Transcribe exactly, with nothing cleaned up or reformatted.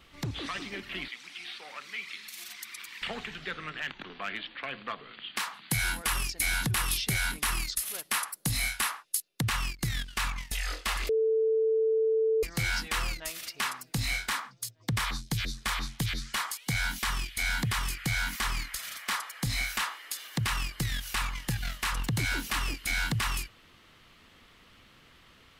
Citing a case in which he saw a native tortured to death on an anvil by his tribe brothers. Or listening to a shifting loose clip. zero zero nineteen.